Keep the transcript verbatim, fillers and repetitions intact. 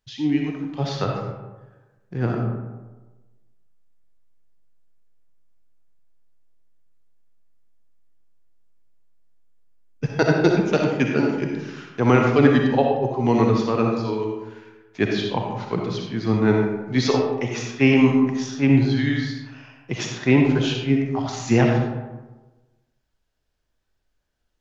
was irgendwie gut gepasst hat. Ja. Danke, danke. Ja, meine Freundin liebt auch Pokémon und das war dann so, die hat sich auch gefreut, dass wir die so nennen. Die ist auch extrem, extrem süß, extrem verspielt, auch sehr.